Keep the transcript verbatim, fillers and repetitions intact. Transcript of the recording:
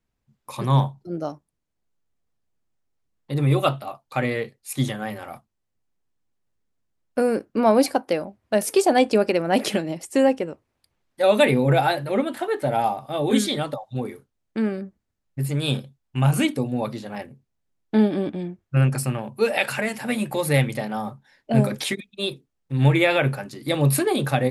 かな。なんだ。え、でもよかった。カレー好きじゃないなら。うん、まあ美味しかったよ。好きじゃないっていうわけでもないけどね。普通だけど。いや、わかるよ。俺、あ、俺も食べたら、あ、美うん。味しいなとは思うよ。うん。別に、まずいと思うわけじゃないの。うんうんうん。なんかその、うえ、カレー食べに行こうぜ、みたいな、なんかうん。急に盛り上がる感じ。いや、もう常にカレ